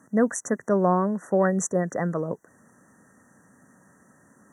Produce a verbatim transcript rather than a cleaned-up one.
Noakes took the long, foreign stamped envelope.